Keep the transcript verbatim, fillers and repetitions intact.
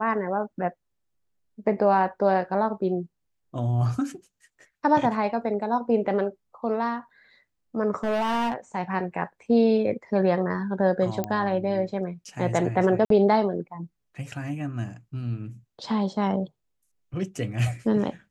บ้านนะว่าแบบเป็นตัวตัวกระรอกบินอ๋อ ถ้าภาษาไทยก็เป็นกระรอกบินแต่มันคนละมันคนละสายพันธุ์กับที่เธอเลี้ยงนะเธอเป็อ๋อนชูการ์ไรเดอร์ใช่ไหมใช่แต่แต่ใช่แต่มันใช่ก็บินได้เหมือนกันคล้ายๆกันน่ะอืมใช่ใช่เฮ้ยเจ๋งอะ นั่นแหละ